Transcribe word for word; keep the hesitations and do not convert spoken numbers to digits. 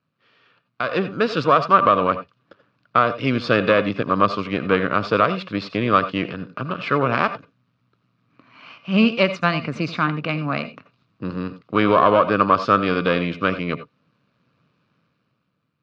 I missed this last night, by the way. Uh, he was saying, Dad, do you think my muscles are getting bigger? I said, I used to be skinny like you, and I'm not sure what happened. He, it's funny because he's trying to gain weight. Mm-hmm. We, I walked in on my son the other day, and he was making a